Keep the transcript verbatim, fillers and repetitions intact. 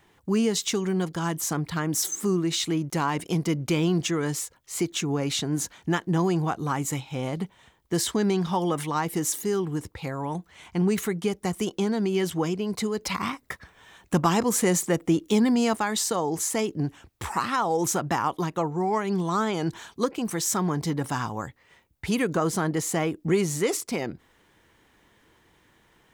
We as children of God sometimes foolishly dive into dangerous situations, not knowing what lies ahead. The swimming hole of life is filled with peril, and we forget that the enemy is waiting to attack. The Bible says that the enemy of our soul, Satan, prowls about like a roaring lion looking for someone to devour. Peter goes on to say, resist him.